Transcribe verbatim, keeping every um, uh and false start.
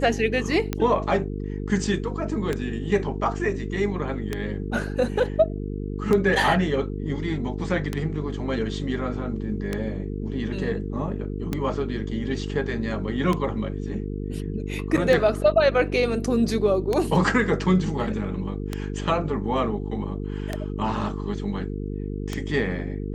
사실 그지? 어, 아니, 그치, 똑같은 거지. 이게 더 빡세지, 게임으로 하는 게. 그런데, 아니, 여- 우리 먹고 살기도 힘들고 정말 열심히 일하는 사람들인데, 우리 이렇게, 음. 어, 여- 여기 와서도 이렇게 일을 시켜야 되냐, 뭐 이럴 거란 말이지. 근데 그런데, 막 서바이벌 게임은 돈 주고 하고. 어, 그러니까 돈 주고 하잖아. 막, 사람들 모아놓고 막, 아, 그거 정말 특이해.